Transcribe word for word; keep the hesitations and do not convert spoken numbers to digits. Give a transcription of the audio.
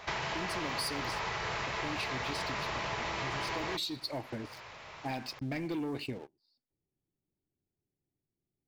Interlog serves the French logistics firm has established its office at Mangalore Hills.